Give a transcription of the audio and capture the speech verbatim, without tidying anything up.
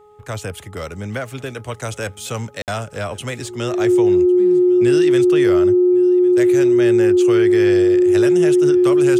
podcast-app skal gøre det, men i hvert fald den der podcast-app, som er, er automatisk med iPhone. Nede i venstre hjørne, der kan man uh, trykke halvanden hastighed, dobbelt hastighed,